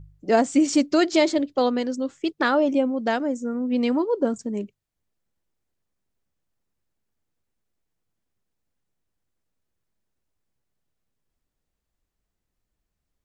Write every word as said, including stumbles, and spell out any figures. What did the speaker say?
Eu assisti tudinho achando que pelo menos no final ele ia mudar, mas eu não vi nenhuma mudança nele.